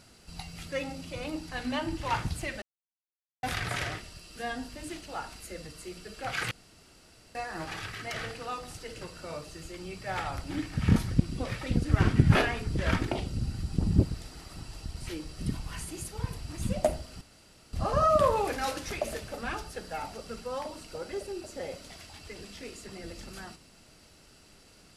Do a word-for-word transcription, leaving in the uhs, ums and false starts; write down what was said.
Thinking and mental activity. Learn physical activity. They've got to down, make little obstacle courses in your garden. Put things around, hide them. See, what's this one? What's this? Oh, and all the treats have come out of that, but the bowl's good, isn't it? I think the treats have nearly come out.